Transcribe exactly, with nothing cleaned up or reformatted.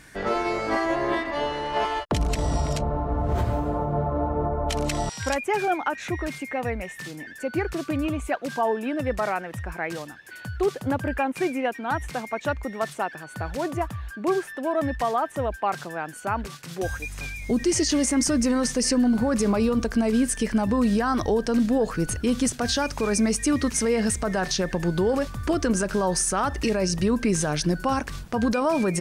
Працягваем адшукваць цікавыя мясціны. Цяпер прыпыніліся ў Паўлінаве Баранавіцкага района. Тут напрыканцы дзевятнаццатага, пачатку дваццатага стагоддзя быў створаны палацава-паркавы ансамбль бохвіцаў. У тысяча васямсот дзевяноста сёмым годзе маёнтак Навіцкіх набыў Ян Отан Бохвіц, які спачатку размясціў тут свае гаспадарчыя пабудовы, потым заклаў сад і разбіў пейзажны парк, пабудаваў